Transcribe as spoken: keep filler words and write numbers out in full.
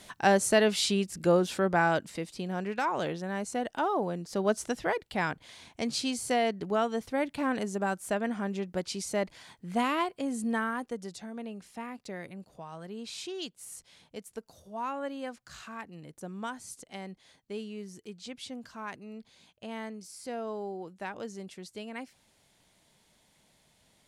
A set of sheets goes for about fifteen hundred dollars. And I said, oh, and so what's the thread count? And she said, well, the thread count is about seven hundred, but she said, that is not the determining factor in quality sheets. It's the quality of cotton. It's a must, and they use Egyptian cotton. And so that was interesting. And I